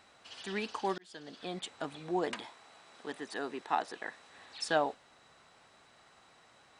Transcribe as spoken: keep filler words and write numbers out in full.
three quarters of an inch of wood with its ovipositor. So